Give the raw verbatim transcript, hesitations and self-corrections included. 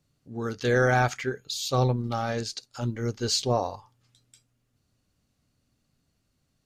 were thereafter solemnized under this law.